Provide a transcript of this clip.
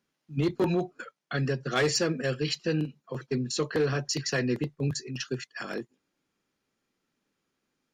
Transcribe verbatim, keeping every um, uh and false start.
Nepomuk an der Dreisam errichten, auf dem Sockel hat sich seine Widmungsinschrift erhalten.